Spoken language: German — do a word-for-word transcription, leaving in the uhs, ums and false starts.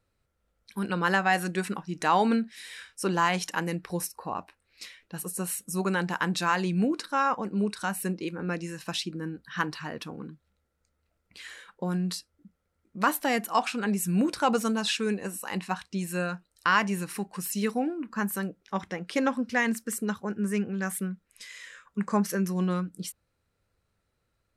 Und normalerweise dürfen auch die Daumen so leicht an den Brustkorb. Das ist das sogenannte Anjali Mudra und Mudras sind eben immer diese verschiedenen Handhaltungen. Und was da jetzt auch schon an diesem Mudra besonders schön ist, ist einfach diese, A, diese Fokussierung. Du kannst dann auch dein Kinn noch ein kleines bisschen nach unten sinken lassen und kommst in so eine, ich